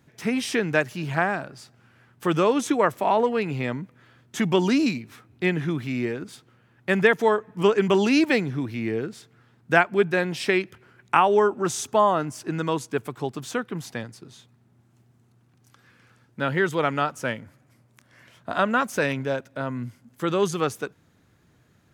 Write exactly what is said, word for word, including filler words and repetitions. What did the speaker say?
expectation that he has for those who are following him to believe in who he is, and therefore, in believing who he is, that would then shape our response in the most difficult of circumstances. Now, here's what I'm not saying. I'm not saying that um, for those of us that